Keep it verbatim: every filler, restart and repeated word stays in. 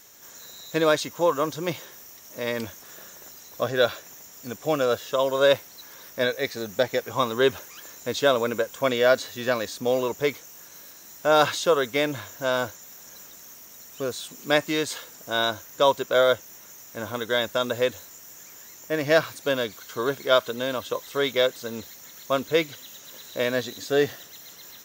Anyway, she quartered onto me and I hit her in the point of the shoulder there and it exited back out behind the rib, and she only went about twenty yards. She's only a small little pig. Uh, shot her again uh, with Matthews, uh, gold tip arrow and a hundred grain thunderhead. Anyhow, it's been a terrific afternoon. I've shot three goats and one pig, and as you can see,